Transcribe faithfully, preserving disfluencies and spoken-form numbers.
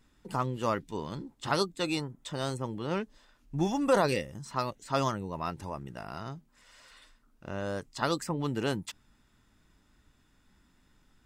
강조할 뿐 자극적인 천연 성분을 무분별하게 사, 사용하는 경우가 많다고 합니다. 에, 자극 성분들은